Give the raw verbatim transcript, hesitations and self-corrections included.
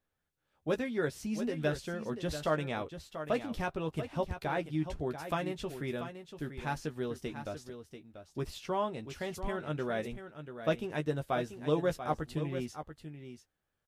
Whether you're a seasoned Whether investor a seasoned or just investor starting out, just starting Viking out, Capital can Viking help Capital guide can you help towards guide financial, you freedom financial freedom through passive real estate investing. Real estate investing. With strong and With transparent, strong and underwriting, transparent underwriting, Viking identifies Viking low-risk opportunities, opportunities